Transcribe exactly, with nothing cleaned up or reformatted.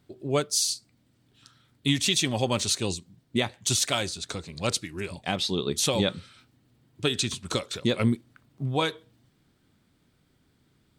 what's you're teaching them a whole bunch of skills. Yeah, disguised as cooking. Let's be real. Absolutely. So, yep. but you teach them to cook. So, yep. I mean, what?